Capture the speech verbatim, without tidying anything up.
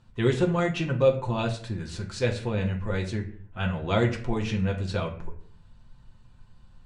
There is a margin above cost to the successful enterpriser on a large portion of his output.